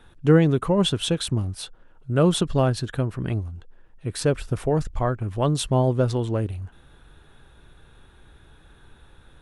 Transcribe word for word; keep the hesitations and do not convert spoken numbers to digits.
During the course of six months, no supplies had come from England, except the fourth part of one small vessel's lading.